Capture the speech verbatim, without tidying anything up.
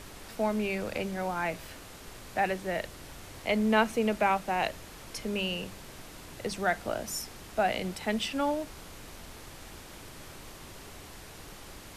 form you in your life. That is it. And nothing about that, to me, is reckless. But intentional,